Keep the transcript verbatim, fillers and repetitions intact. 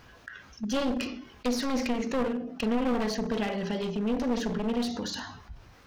Jake es un escritor que no logra superar el fallecimiento de su primera esposa.